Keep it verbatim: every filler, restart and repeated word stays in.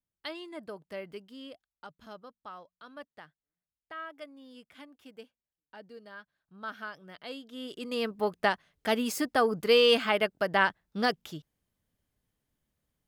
ꯑꯩꯅ ꯗꯣꯛꯇꯔꯗꯒꯤ ꯑꯐꯕ ꯄꯥꯎ ꯑꯃꯠꯇ ꯇꯥꯒꯅꯤ ꯈꯟꯈꯤꯗꯦ ꯑꯗꯨꯅ ꯃꯍꯥꯛꯅ ꯑꯩꯒꯤ ꯏꯅꯦꯝꯄꯣꯛꯇ ꯀꯔꯤꯁꯨ ꯇꯧꯗ꯭ꯔꯦ ꯍꯥꯏꯔꯛꯄꯗ ꯉꯛꯈꯤ꯫